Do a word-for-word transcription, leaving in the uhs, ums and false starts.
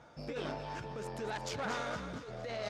But still I try that